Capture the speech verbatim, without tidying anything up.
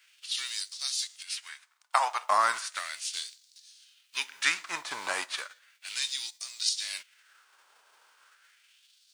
threw me a classic this week. Albert Einstein said, "Look deep into nature, and then you will understand."